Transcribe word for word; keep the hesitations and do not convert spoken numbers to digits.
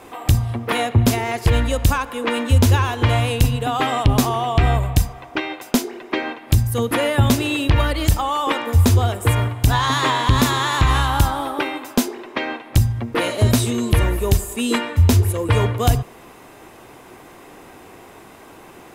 Kept cash in your pocket when you got laid off. So tell me, what is all the fuss about? Get shoes on your feet so your butt